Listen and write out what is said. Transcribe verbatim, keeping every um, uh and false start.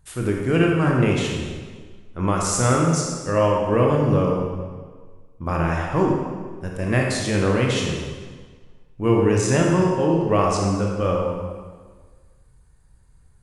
for the good of my nation, and my sons are all growing low, but I hope that the next generation will resemble old Rosin the bow.